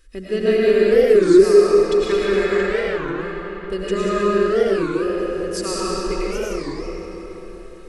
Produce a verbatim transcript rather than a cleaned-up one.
And then I did this to counteract them, then draw and saw how things